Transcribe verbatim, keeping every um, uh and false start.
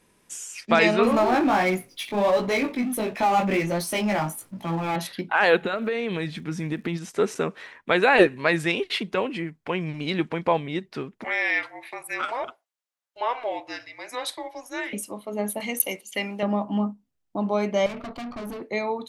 Faz Menos um... não é mais. Tipo, eu odeio pizza calabresa, acho sem graça. Então eu acho que. Ah, eu também, mas tipo assim, depende da situação. Mas, ah, mas enche então de põe milho, põe palmito. É, vou fazer uma, uma moda ali. Mas eu acho que eu vou fazer isso, vou fazer essa receita. Você me deu uma, uma, uma boa ideia. Qualquer coisa eu